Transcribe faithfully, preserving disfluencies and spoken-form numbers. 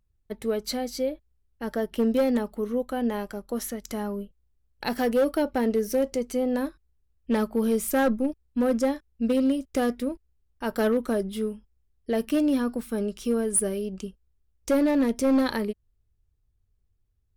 hatua chache, akakimbia na kuruka na akakosa tawi. Akageuka pande zote tena na kuhesabu moja, mbili, tatu, akaruka juu, lakini hakufanikiwa zaidi. Tena na tena ali